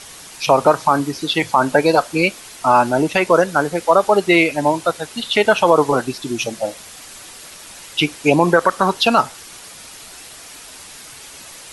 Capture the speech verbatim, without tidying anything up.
সরকার fund দিচ্ছে, সেই ফান্ডটাকে আপনি নালিফাই করেন, নালিফাই করার পরে যে অ্যামাউন্টটা থাকছে সেটা সবার উপরে ডিস্ট্রিবিউশন করেন। ঠিক এমন ব্যাপারটা হচ্ছে না?